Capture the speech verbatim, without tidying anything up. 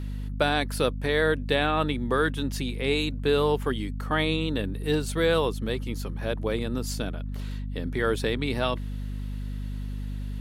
backs a pared-down emergency aid bill for Ukraine, and Israel is making some headway in the Senate. N P R's Amy Held.